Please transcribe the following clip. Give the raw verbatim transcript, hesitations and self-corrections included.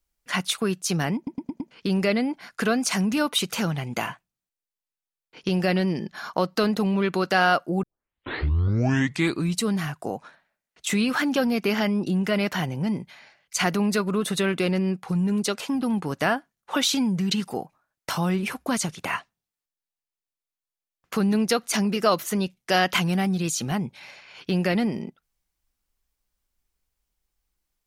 갖추고 있지만 인간은 그런 장비 없이 태어난다. 인간은 어떤 동물보다 오래에게 의존하고 주위 환경에 대한 인간의 반응은 자동적으로 조절되는 본능적 행동보다 훨씬 느리고 덜 효과적이다. 본능적 장비가 없으니까 당연한 일이지만 인간은